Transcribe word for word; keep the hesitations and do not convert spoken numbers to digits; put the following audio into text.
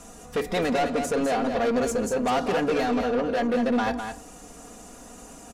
Fifty mega പിക്സലിന്റെ ആണ് primary sensor. ബാക്കി രണ്ട് ക്യാമറകളും രണ്ടിന്റെ